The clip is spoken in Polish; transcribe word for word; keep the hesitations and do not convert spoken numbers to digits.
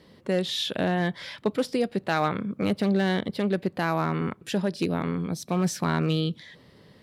Też e, po prostu ja pytałam. Ja ciągle, ciągle pytałam, przychodziłam z pomysłami.